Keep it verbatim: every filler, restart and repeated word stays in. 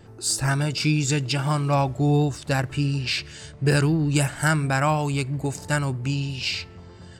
همه چیز جهان را گفت در پیش، به روی هم برای گفتن و بیش.